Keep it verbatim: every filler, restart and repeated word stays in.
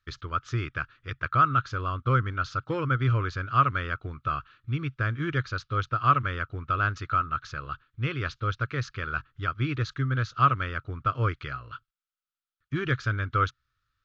istuvat siitä, että Kannaksella on toiminnassa kolme vihollisen armeijakuntaa, nimittäin yhdeksästoista armeijakunta Länsi-Kannaksella, neljästoista keskellä ja viideskymmenes armeijakunta oikealla. yhdeksästoista